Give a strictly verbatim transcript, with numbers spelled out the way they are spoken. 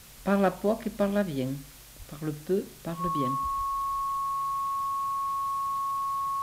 Parla poc i parla bien. Parle peu, parle bien.